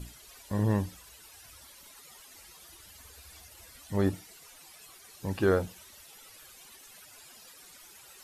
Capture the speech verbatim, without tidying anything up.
Mhm. Oui. OK, ouais.